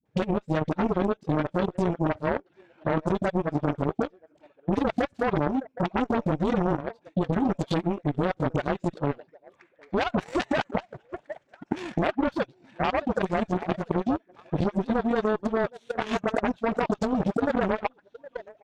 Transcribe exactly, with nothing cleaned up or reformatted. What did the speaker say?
Hemos de autocontrol en la fuente de una fe, autoridad de la grupo, und die Festforderung und Antwort von jedem Monat, ihr Blumen zu schenken im Wert von dreißig Euro. Ja, ja, gut, aber das ist ganz einfach zufrieden. Ich muss mich immer wieder so drüber, was Angst vor zu tun, ich bin immer wieder